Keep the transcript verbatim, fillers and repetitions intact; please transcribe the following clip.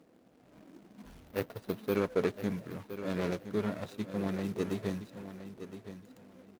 Esto se observa, por ejemplo, en la lectura, así como en la inteligencia.